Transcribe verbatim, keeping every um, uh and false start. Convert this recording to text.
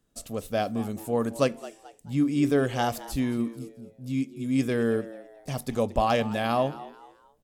with that moving forward. It's like you either have to you you either have to go buy them now